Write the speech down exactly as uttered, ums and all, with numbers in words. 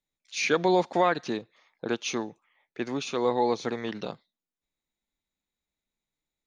— Що було в кварті, речу? — підвищила голос Гримільда.